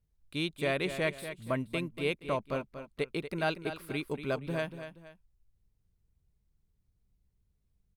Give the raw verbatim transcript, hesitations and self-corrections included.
ਕੀ CherishX bunting cake topper 'ਤੇ ਇੱਕ ਨਾਲ ਇੱਕ ਫ੍ਰੀ ਉਪਲਬਧ ਹੈ?